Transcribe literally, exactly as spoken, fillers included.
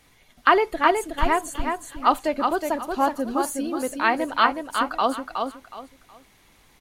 Alle dreizehn Kerzen, Kerzen auf der Geburtstagstorte muss sie mit einem Atemzug aus.